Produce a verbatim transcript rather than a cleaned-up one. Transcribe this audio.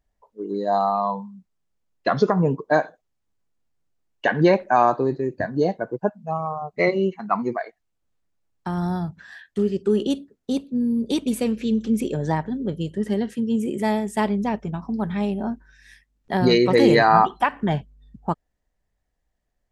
Thì uh, cảm xúc cá nhân, uh, cảm giác uh, tôi, tôi cảm giác là tôi thích nó cái hành động như vậy. À, tôi thì tôi ít ít ít đi xem phim kinh dị ở rạp lắm, bởi vì tôi thấy là phim kinh dị ra ra đến rạp thì nó không còn hay nữa. Ờ, Vậy có thể thì là nó bị uh, cắt này, hoặc